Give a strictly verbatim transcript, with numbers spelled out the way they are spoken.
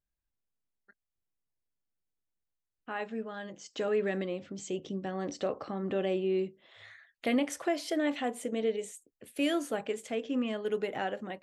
Hi everyone, it's Joey Remini from seeking balance dot com dot a u. Okay, next question I've had submitted is, feels like it's taking me a little bit out of my